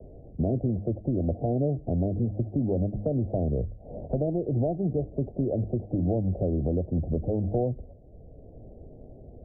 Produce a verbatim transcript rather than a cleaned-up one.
nineteen sixty in the final and nineteen sixty-one in the semi-final. However, it wasn't just sixty and sixty-one Kerry were looking to atone for.